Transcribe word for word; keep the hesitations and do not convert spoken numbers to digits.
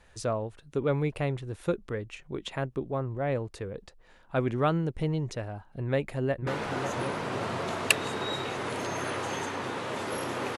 Resolved that when we came to the footbridge, which had but one rail to it, I would run the pin into her and make her let me.